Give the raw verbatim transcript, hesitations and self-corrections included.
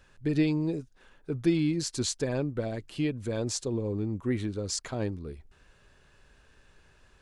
Bidding these to stand back, he advanced alone and greeted us kindly.